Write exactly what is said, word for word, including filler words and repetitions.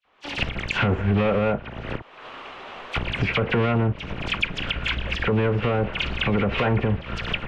How does he like that? He's fucking around him. He's on the other side. I'm gonna flank him.